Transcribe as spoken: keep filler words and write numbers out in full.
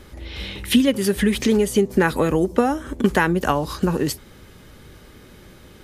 Viele dieser Flüchtlinge sind nach Europa und damit auch nach Österreich.